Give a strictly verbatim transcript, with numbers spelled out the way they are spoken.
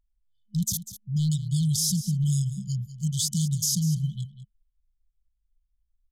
That's not a very simple way of understanding ceremony.